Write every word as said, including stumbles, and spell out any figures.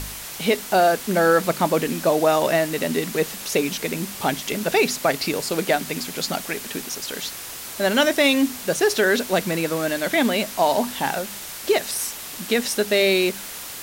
hit a nerve, the combo didn't go well, and it ended with Sage getting punched in the face by Teal. So again, things are just not great between the sisters. And then another thing, the sisters, like many of the women in their family, all have gifts. Gifts that they